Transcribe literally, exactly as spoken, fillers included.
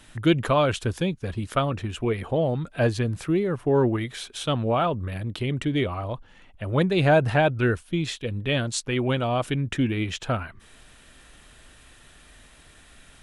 Good cause to think that he found his way home, as in three or four weeks some wild men came to the isle, and when they had had their feast and dance, they went off in two days' time.